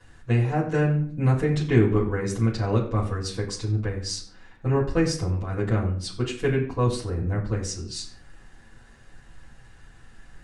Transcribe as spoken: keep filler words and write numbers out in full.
They had then nothing to do but raise the metallic buffers fixed in the base, and replace them by the guns, which fitted closely in their places.